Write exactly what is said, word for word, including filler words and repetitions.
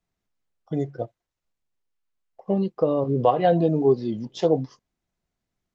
그러니까, 그러니까, 이게 말이 안 되는 거지. 육체가 무슨,